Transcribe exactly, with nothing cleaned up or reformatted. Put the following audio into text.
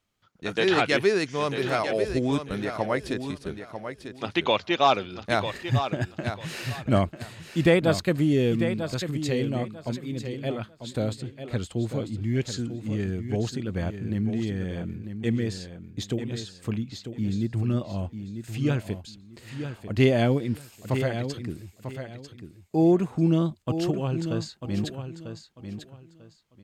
Jeg ved, ikke, jeg ved ikke noget om det her overhovedet, men jeg kommer ikke til at tisse. Nå, det er godt. Det er rart at vide. Det er godt. Det er rart at vide. Ja. Nå, i dag der skal vi øh, i dag der skal vi tale nok om en af de allerstørste katastrofer i nyere tid i øh, vores del af verden, nemlig øh, M S Estonias forlis i nitten fireoghalvfems. Og det er jo en forfærdelig tragedie. otte hundrede og tooghalvtreds mennesker.